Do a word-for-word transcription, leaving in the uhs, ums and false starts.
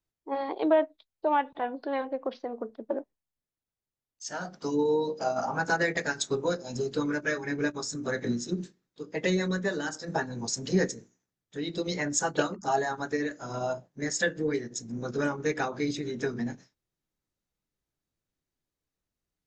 আহ, এবার তোমার টার্ন, তুমি আমাকে কোশ্চেন করতে পারো। আচ্ছা তো আহ, আমরা তাহলে একটা কাজ করবো, আহ, যেহেতু আমরা প্রায় অনেকগুলো কোশ্চেন করে ফেলেছি, তো এটাই আমাদের লাস্ট এন্ড ফাইনাল কোশ্চেন, ঠিক আছে? যদি তুমি অ্যান্সার দাও তাহলে আমাদের আহ ম্যাচটা ড্র হয়ে যাচ্ছে, তুমি বলতে পারো আমাদের কাউকে কিছু দিতে হবে না।